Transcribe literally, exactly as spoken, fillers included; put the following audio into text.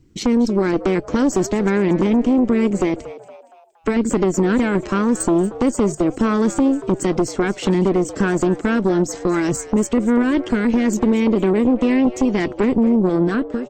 Elections were at their closest ever, and then came Brexit. Brexit is not our policy, this is their policy. It's a disruption and it is causing problems for us. Mister Varadkar has demanded a written guarantee that Britain will not push